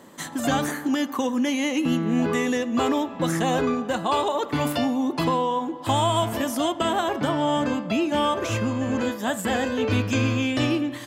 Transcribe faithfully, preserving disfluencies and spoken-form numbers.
زخم کهنه این دل منو با خنده هات رفو کن. حافظ و بردار و بیار شور غزل بگیریم.